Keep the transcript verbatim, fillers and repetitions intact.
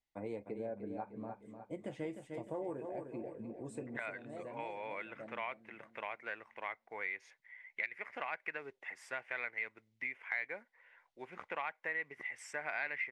فهي كده باللحمه. انت شايف تطور الاكل وصل لا مثلا ال- زمان اه اه الاختراعات كان. الاختراعات لا الاختراعات كويسة. يعني في اختراعات كده بتحسها فعلا هي بتضيف حاجة، وفي اختراعات تانية بتحسها قلشت